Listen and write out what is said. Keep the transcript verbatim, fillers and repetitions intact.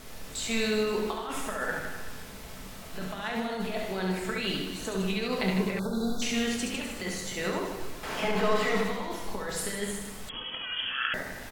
to offer the buy one, get one free. So you and whoever you choose to gift this to can go through both courses